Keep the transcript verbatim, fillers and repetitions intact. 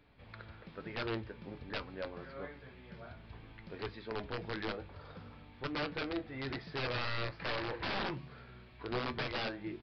praticamente andiamo andiamo perché ci sono un po' un coglione. Fondamentalmente ieri sera stavamo prendendo i bagagli